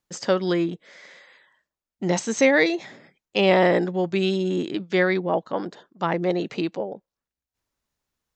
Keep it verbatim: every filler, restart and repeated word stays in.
is totally necessary and will be very welcomed by many people.